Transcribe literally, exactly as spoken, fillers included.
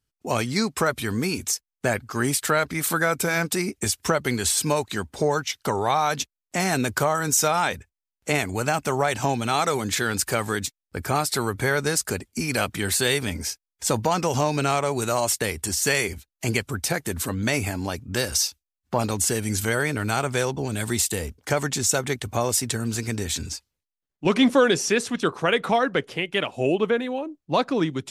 While you prep your meats, that grease trap you forgot to empty is prepping to smoke your porch, garage, and the car inside. And without the right home and auto insurance coverage, the cost to repair this could eat up your savings. So bundle home and auto with Allstate to save and get protected from mayhem like this. Bundled savings variant are not available in every state. Coverage is subject to policy terms and conditions. Looking for an assist with your credit card but can't get a hold of anyone? Luckily, with